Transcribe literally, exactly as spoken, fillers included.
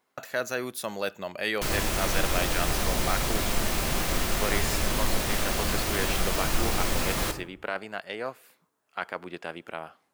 nadchádzajúcom letnom á ó ef v azerbajdžanskom Baku. Boris, možno ty sa pocestuješ do Baku, ako jednu si výpravy na á ó ef? Aká bude tá výprava?